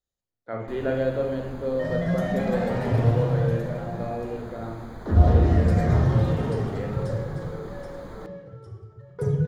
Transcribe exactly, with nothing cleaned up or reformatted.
काफ़ी लगा तो मैंने तो बचपन के दोस्तों